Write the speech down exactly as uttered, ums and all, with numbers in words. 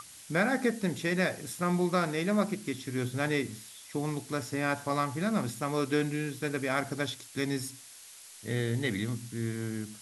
Merak ettim şeyle İstanbul'da neyle vakit geçiriyorsun? Hani çoğunlukla seyahat falan filan ama İstanbul'a döndüğünüzde de bir arkadaş kitleniz e, ne bileyim